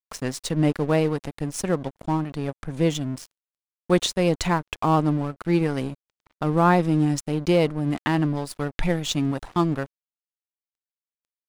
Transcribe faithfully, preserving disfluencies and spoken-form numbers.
boxes to make away with a considerable quantity of provisions, which they attacked all the more greedily, arriving as they did when the animals were perishing with hunger.